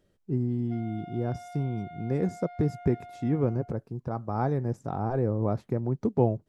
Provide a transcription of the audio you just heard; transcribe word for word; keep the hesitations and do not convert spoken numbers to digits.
E, e assim, nessa perspectiva, né, para quem trabalha nessa área, eu acho que é muito bom.